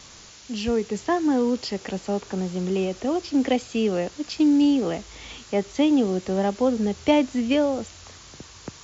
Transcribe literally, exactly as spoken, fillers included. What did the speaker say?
Джой, ты самая лучшая красотка на земле, ты очень красивая, очень милая, и оцениваю твою работу на пять звезд.